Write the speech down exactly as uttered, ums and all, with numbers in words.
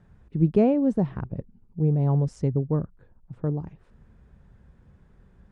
To be gay was the habit, we may almost say the work, of her life.